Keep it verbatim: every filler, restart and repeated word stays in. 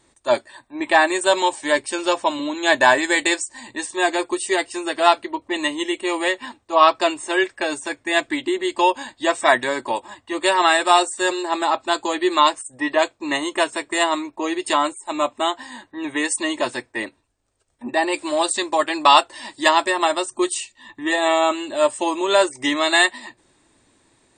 तक। Mechanism of reactions of ammonia derivatives, इसमें अगर कुछ रिएक्शंस अगर आपकी बुक में नहीं लिखे हुए तो आप कंसल्ट कर सकते हैं पीटीबी को या फेडरल को, क्योंकि हमारे पास हम अपना कोई भी मार्क्स डिडक्ट नहीं कर सकते, हम कोई भी चांस हम अपना वेस्ट नहीं कर सकते। देन एक मोस्ट इम्पॉर्टेंट बात, यहाँ पे हमारे पास कुछ फॉर्मूलाज गिवन है